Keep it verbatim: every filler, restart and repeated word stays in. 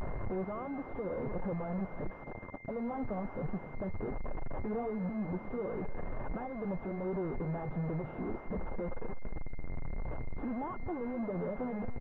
He was armed with stories that her mind was fixed, and in life also, he suspected, he would always be the story, rather than its related imaginative issues that spoke her. He did not believe there ever had been